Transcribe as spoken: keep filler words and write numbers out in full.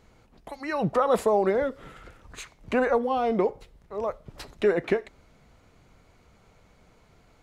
Put me old gramophone here. Just give it a wind up. Like, give it a kick.